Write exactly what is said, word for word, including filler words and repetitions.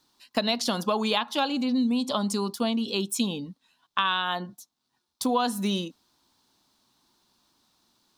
connections, but we actually didn't meet until twenty eighteen. And towards the